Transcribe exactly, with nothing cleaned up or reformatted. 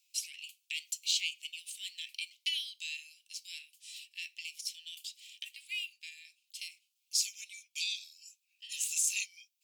slightly bent shape, then you'll find that in elbow as well, uh, believe it or not, and a rainbow too. So when you bow, it's the same